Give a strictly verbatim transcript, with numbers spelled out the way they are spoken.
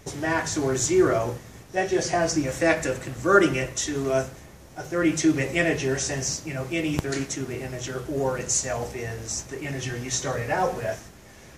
max or zero, that just has the effect of converting it to a, a thirty-two bit integer, since you know any thirty-two bit integer or itself is the integer you started out with.